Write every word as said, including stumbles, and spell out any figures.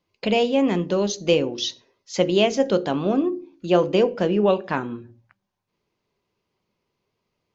Creien en dos déus: Saviesa tot amunt i el Déu que viu al camp.